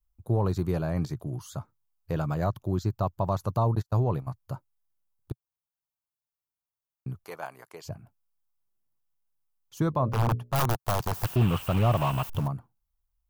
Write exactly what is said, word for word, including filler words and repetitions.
Kuolisi vielä ensi kuussa. Elämä jatkuisi tappavasta taudista huolimatta. Kevään ja kesän. Syöpä on tehnyt päivittäisestä kunnostani arvaamattoman.